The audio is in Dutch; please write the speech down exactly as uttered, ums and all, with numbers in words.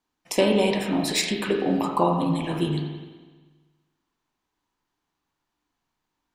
Twee leden van onze skiclub omgekomen in een lawine.